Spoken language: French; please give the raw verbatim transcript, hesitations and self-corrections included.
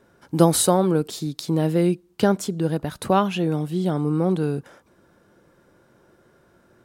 d'ensemble qui, qui n'avaient qu'un type de répertoire, j'ai eu envie à un moment de,